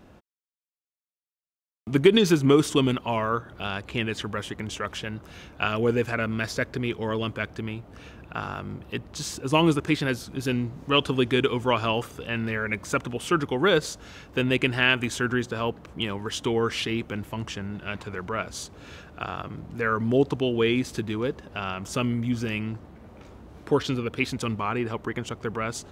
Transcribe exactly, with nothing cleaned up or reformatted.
The good news is most women are uh, candidates for breast reconstruction, uh, whether they've had a mastectomy or a lumpectomy. Um, it just, as long as the patient has, is in relatively good overall health and they're an acceptable surgical risk, then they can have these surgeries to help, you know, restore shape and function uh, to their breasts. Um, there are multiple ways to do it. Um, some using portions of the patient's own body to help reconstruct their breasts.